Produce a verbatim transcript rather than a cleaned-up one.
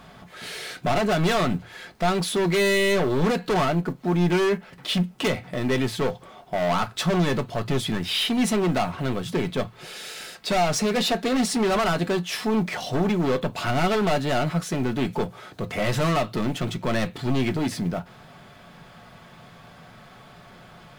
말하자면 땅속에 오랫동안 그 뿌리를 깊게 내릴수록 어, 악천후에도 버틸 수 있는 힘이 생긴다 하는 것이 되겠죠. 자, 새해가 시작되긴 했습니다만 아직까지 추운 겨울이고요. 또 방학을 맞이한 학생들도 있고 또 대선을 앞둔 정치권의 분위기도 있습니다.